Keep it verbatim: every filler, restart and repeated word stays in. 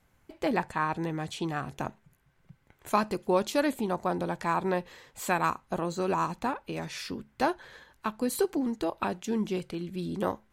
Mettete la carne macinata. Fate cuocere fino a quando la carne sarà rosolata e asciutta. A questo punto aggiungete il vino